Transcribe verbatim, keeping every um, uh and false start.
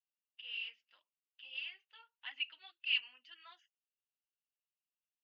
¿qué esto? ¿Qué esto? Así como que muchos no